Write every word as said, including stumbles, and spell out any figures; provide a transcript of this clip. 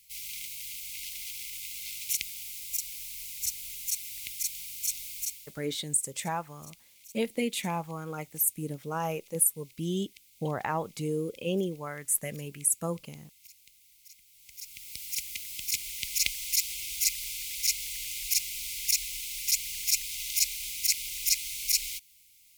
Vibrations to travel. If they travel in like the speed of light, this will beat or outdo any words that may be spoken.